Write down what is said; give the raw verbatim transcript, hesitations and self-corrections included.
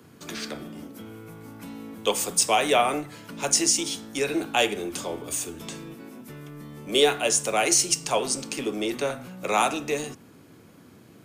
gestanden. Doch vor zwei Jahren hat sie sich ihren eigenen Traum erfüllt. Mehr als dreißigtausend Kilometer radelte